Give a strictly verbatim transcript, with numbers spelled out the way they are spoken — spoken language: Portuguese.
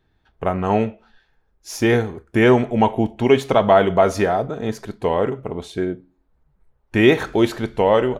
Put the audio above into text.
para não ser, ter uma cultura de trabalho baseada em escritório, para você ter o escritório